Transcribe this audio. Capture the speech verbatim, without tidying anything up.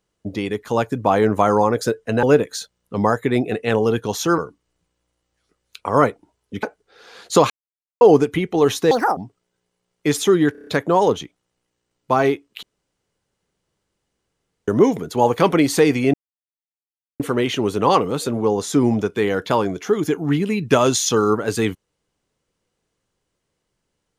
data collected by Environics Analytics, a marketing and analytical server. All right. You got, so how you know that people are staying home is through your technology, by your movements. While the companies say the information was anonymous and will assume that they are telling the truth, it really does serve as a